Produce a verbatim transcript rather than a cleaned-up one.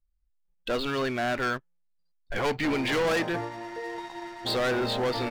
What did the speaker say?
Doesn't really matter. I hope you enjoyed. Sorry this wasn't